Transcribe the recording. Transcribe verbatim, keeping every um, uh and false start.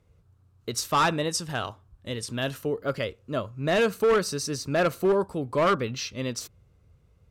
It's five minutes of hell, and it's metaphor. Okay, no, Metaphorosis is metaphorical garbage, and it's